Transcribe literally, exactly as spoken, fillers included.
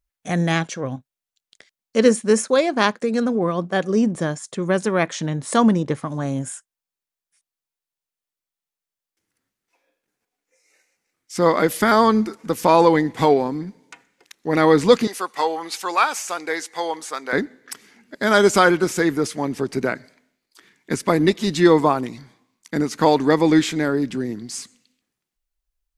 and natural. It is this way of acting in the world that leads us to resurrection in so many different ways. So I found the following poem when I was looking for poems for last Sunday's Poem Sunday, and I decided to save this one for today. It's by Nikki Giovanni, and it's called Revolutionary Dreams.